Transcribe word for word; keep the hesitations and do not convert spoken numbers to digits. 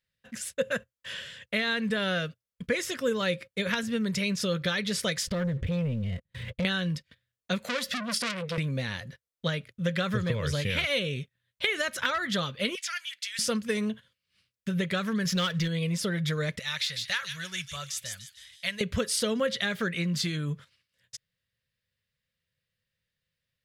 And uh, basically, like, it hasn't been maintained, so a guy just like started painting it, and of course, people started getting mad. Like, the government course, was like, yeah. "Hey, hey, that's our job. Anytime you do something that the government's not doing any sort of direct action, that really bugs them." And they put so much effort into